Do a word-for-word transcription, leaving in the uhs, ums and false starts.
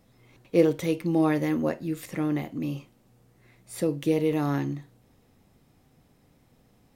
It'll take more than what you've thrown at me. So get it on.